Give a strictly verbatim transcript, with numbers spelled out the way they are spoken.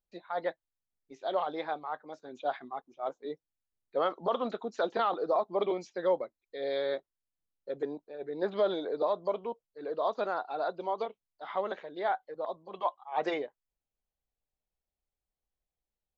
حاجه يسالوا عليها، معاك مثلا شاحن، معاك مش عارف ايه. تمام. برضو انت كنت سالتني على الاضاءات برضو ونسيت اجاوبك. آه بالنسبه للاضاءات برضو، الاضاءات انا على قد ما اقدر احاول اخليها اضاءات برضو عاديه.